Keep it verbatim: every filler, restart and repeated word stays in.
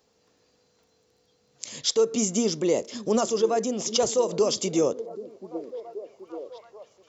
что пиздишь блядь, у нас уже в одиннадцать часов дождь идет.